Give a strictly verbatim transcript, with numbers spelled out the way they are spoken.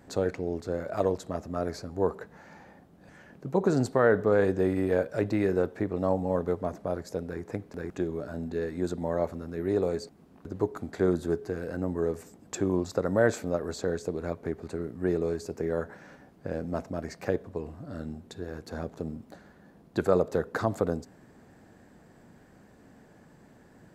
titled uh, Adults, Mathematics and Work. The book is inspired by the uh, idea that people know more about mathematics than they think they do, and uh, use it more often than they realise. The book concludes with uh, a number of tools that emerge from that research that would help people to realise that they are uh, mathematics capable, and uh, to help them develop their confidence.